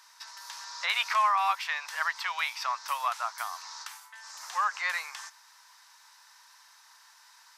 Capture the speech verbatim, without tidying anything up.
eighty car auctions every two weeks on tow lot dot com. We're getting